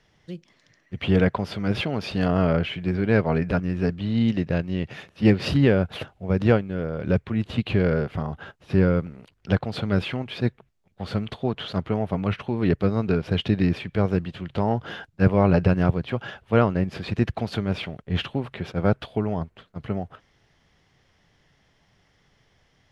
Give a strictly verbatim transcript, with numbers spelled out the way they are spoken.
Oui. Et puis il y a la consommation aussi, hein. euh, Je suis désolé, avoir les derniers habits, les derniers. Il y a aussi, euh, on va dire, une, euh, la politique, euh, enfin, c'est euh, la consommation, tu sais, on consomme trop, tout simplement. Enfin, moi je trouve, il n'y a pas besoin de s'acheter des super habits tout le temps, d'avoir la dernière voiture. Voilà, on a une société de consommation. Et je trouve que ça va trop loin, tout simplement.